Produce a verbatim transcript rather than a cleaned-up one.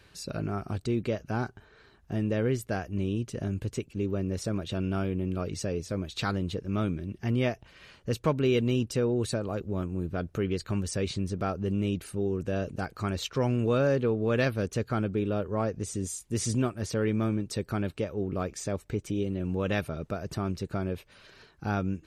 So and I, I do get that. And there is that need, and particularly when there's so much unknown and, like you say, so much challenge at the moment. And yet there's probably a need to also, like when we've had previous conversations about the need for the, that kind of strong word or whatever to kind of be like, right, this is this is not necessarily a moment to kind of get all like self-pitying and whatever, but a time to kind of um,